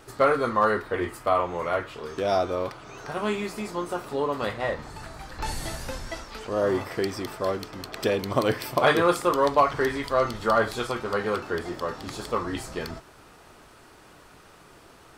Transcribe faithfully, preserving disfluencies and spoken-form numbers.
It's better than Mario Kart eight battle mode, actually. Yeah, though. How do I use these ones that float on my head? Where are you, Crazy Frog? You dead motherfucker. I noticed the robot Crazy Frog drives just like the regular Crazy Frog. He's just a reskin.